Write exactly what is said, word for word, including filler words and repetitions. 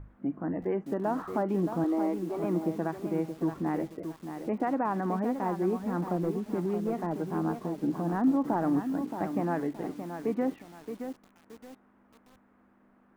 میکنه، به اصطلاح خالی میکنه، دیگه نمیکشه وقتی بهش سوخت نرسه. بهتره برنامه‌های غذایی کم کالری که روی یه غذا تمرکز میکنن رو فراموش کنید و کنار بذارید. به جاش